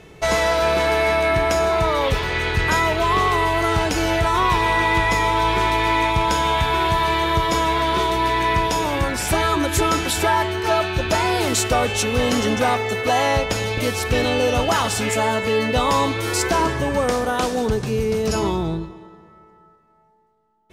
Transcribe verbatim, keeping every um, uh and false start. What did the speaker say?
Start your engine, drop the flag. It's been a little while since I've been gone. Stop the world, I wanna get on.